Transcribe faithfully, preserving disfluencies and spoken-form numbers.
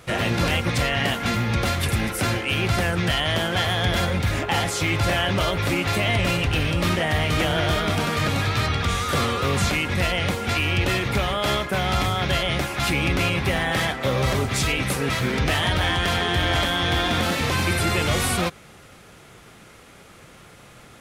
考え子ちゃん傷ついたなら明日も来ていいんだよ。こうしていることで君が落ち着くならいつでもそう